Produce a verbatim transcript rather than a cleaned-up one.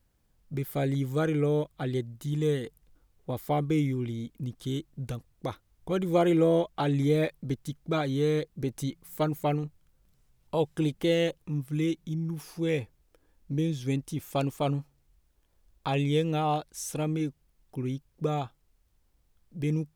Befalivari lo ali dile wafabe yuli nike dankpa. Kodivari lo aliye betikpa ye beti fanu-fanu. Oklike mvle inufue mezuen ti fanu-fanu. Aliye nga srame klo ikpa benu